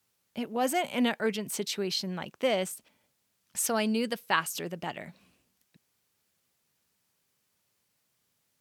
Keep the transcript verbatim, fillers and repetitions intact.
It wasn't in an urgent situation like this, so I knew the faster the better.